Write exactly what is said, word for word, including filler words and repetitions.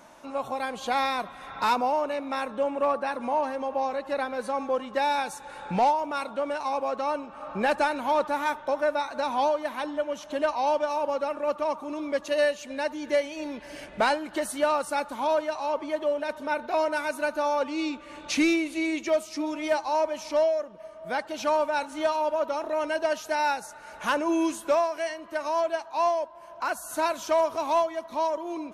و خرمشهر امان مردم را در ماه مبارک رمضان بریده است. ما مردم آبادان نه تنها تحقق وعده های حل مشکل آب آبادان را تا کنون به چشم ندیده ایم، بلکه سیاست های آبی دولت مردان حضرت عالی چیزی جز شوری آب شرب و کشاورزی آبادان را نداشته است. هنوز داغ انتقال آب از سرشاخه های کارون